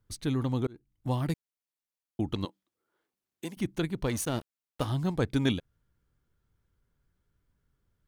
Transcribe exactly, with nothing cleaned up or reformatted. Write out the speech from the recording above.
ഹോസ്റ്റലുടമകൾ വാടക കൂട്ടുന്നു, എനിക്ക് ഇത്രയ്ക്ക് പൈസ താങ്ങാൻ പറ്റുന്നില്ല.